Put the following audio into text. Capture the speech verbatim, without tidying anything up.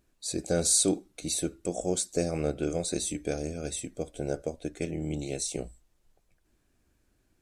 C'est un sot qui se prosterne devant ses supérieurs et supporte n'importe quelle humiliation.